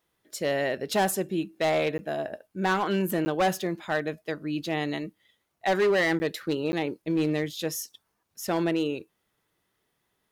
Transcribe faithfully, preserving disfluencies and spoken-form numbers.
to the Chesapeake Bay, to the mountains in the western part of the region, and everywhere in between. I, I mean, there's just so many